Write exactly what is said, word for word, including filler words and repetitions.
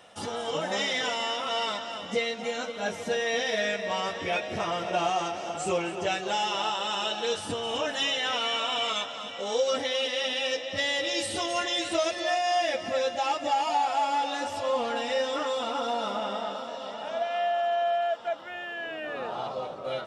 कसे मां प्या खांदा जुल जलाल सोनिया ओहे तेरी सोनी जुल्फ दा वाल सोनिया।